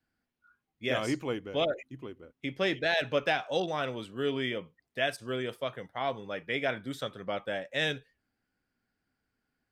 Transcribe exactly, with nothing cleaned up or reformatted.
Yes, no, he played bad. But he played bad. He played bad, but that O-line was really a that's really a fucking problem. Like, they got to do something about that. And